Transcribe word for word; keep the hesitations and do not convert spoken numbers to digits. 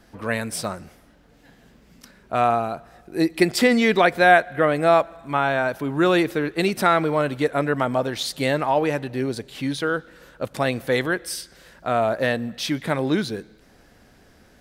grandson. Uh, it continued like that growing up. My, uh, if we really, if there any time we wanted to get under my mother's skin, all we had to do was accuse her of playing favorites, uh, and she would kind of lose it.